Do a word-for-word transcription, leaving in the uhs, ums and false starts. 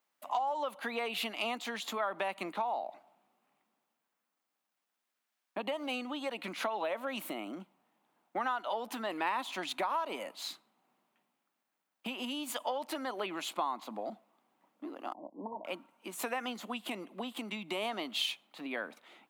All of creation answers to our beck and call. It doesn't mean we get to control everything. We're not ultimate masters. God is. He, he's ultimately responsible. So that means we can we can do damage to the earth.